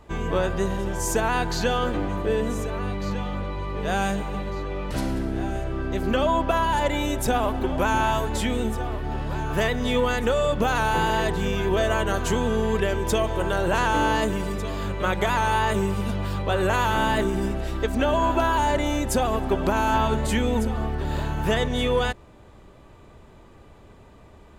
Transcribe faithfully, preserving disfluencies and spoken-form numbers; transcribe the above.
but this action is that if nobody talk about you, then you are nobody. Whether not true, them talking a lie, my guy, well lie. If nobody talk about you, then you are